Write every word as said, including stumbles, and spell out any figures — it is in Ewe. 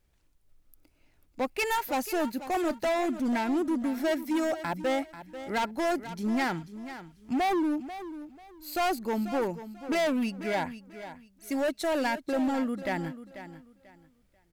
Burkina Faso dukɔmetɔwo ɖuna nuɖuɖu veviwo abe rago d'igname, molu, sauce gombo kple riz gras si wotsɔ lã kple mɔlu ɖana.